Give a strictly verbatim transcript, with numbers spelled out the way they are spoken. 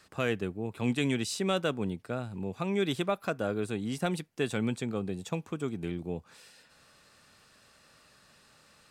높아야 되고 경쟁률이 심하다 보니까 뭐 확률이 희박하다. 그래서 이십, 삼십 대 젊은 층 가운데 이제 청포족이 늘고